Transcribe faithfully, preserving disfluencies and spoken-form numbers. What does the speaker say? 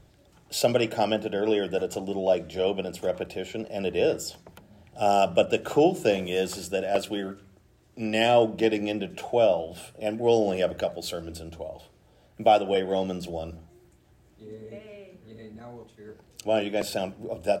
Somebody commented earlier that it's a little like Job in its repetition, and it is. Uh, but the cool thing is, is that as we're now getting into twelve, and we'll only have a couple sermons in twelve. And by the way, Romans one. Yay. Yay. Now we'll cheer. Wow, you guys sound... Oh, that